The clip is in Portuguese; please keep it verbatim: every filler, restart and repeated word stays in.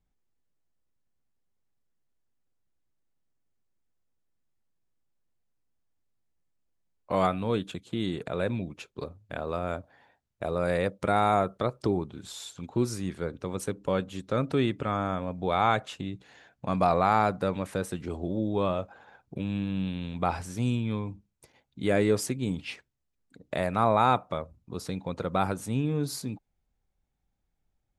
Ó, a noite aqui, ela é múltipla. Ela, ela é para para todos, inclusive. Então você pode tanto ir para uma boate, uma balada, uma festa de rua, um barzinho. E aí é o seguinte, é na Lapa você encontra barzinhos,